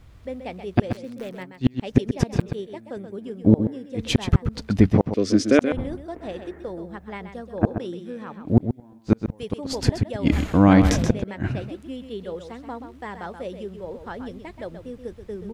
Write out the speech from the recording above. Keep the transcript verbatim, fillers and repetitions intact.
Bên cạnh việc vệ sinh bề mặt, hãy kiểm tra định kỳ các phần của giường gỗ như chân và nơi nước có thể tích tụ hoặc làm cho gỗ bị hư hỏng. Việc phun một lớp dầu hoặc bề mặt sẽ giúp duy trì độ sáng bóng và bảo vệ giường gỗ khỏi những tác động tiêu cực từ